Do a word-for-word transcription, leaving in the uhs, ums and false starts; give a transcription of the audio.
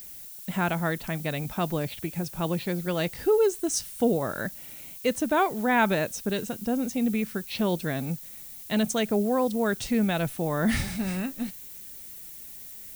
had a hard time getting published because publishers were like, who is this for? It's about rabbits, but it doesn't seem to be for children. And it's like a World War Two metaphor. Mm-hmm.